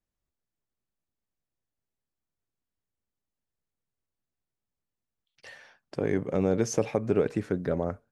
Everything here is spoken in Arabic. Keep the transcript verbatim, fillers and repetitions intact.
طيب انا لسه لحد دلوقتي في الجامعة.